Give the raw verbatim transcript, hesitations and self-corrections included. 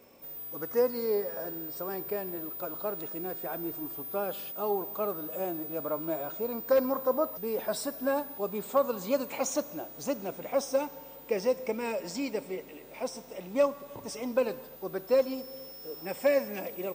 وبالتالي سواء كان القرض اللي خدناه في عام ألفين وستة عشر أو القرض الآن اللي برمناه أخيرا كان مرتبط بحصتنا، وبفضل زيادة حصتنا زدنا في الحصة كزاد كما زيد في حصة ال مئة وتسعين بلد، وبالتالي نفاذنا إلى